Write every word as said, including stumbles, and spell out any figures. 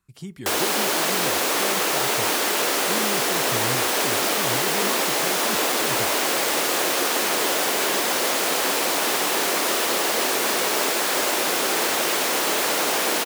To keep your business running at Stamps dot com. Seamlessly connect to your marketplace and shipping costs.